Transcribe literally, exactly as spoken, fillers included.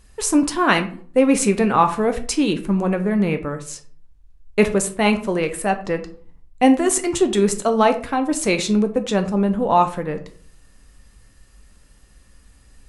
After some time, they received an offer of tea from one of their neighbors. It was thankfully accepted, and this introduced a light conversation with the gentleman who offered it.